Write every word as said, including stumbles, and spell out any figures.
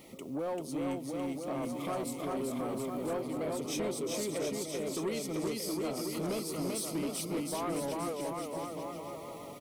Wellesley, Wellesley, Massachusetts. The reason we commenced the speech with